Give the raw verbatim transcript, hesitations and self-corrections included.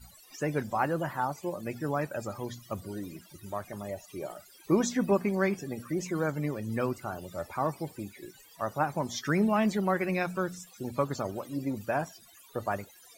Say goodbye to the hassle and make your life as a host a breeze with MarketMySTR. Boost your booking rates and increase your revenue in no time with our powerful features. Our platform streamlines your marketing efforts so you can focus on what you do best, providing